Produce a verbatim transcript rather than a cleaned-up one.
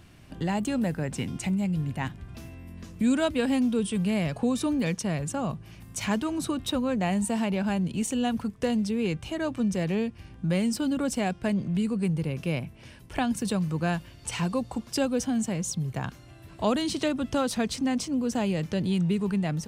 라디오 매거진 장량입니다. 유럽 여행 도중에 고속열차에서 자동 소총을 난사하려 한 이슬람 극단주의 테러 분자를 맨손으로 제압한 미국인들에게 프랑스 정부가 자국 국적을 선사했습니다. 어린 시절부터 절친한 친구 사이였던 이 미국인 남성